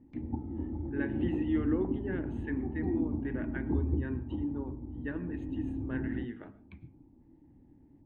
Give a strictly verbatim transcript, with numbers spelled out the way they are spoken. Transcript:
La fiziologia sentemo de la agoniantino jam estis malviva.